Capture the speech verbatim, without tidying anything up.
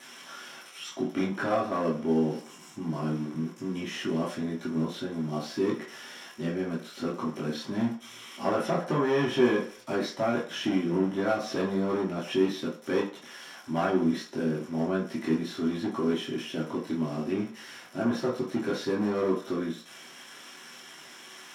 v skupinkách alebo majú nižšiu afinitu k noseniu masiek. Nevieme to celkom presne. Ale faktom je, že aj starší ľudia, seniori na šesťdesiatpäť, majú isté momenty, kedy sú rizikovejšie ešte ako tí mladí. Najmä sa to týka seniorov, ktorí